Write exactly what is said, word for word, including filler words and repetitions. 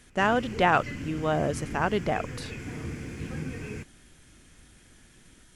Without a doubt, you was, without a doubt.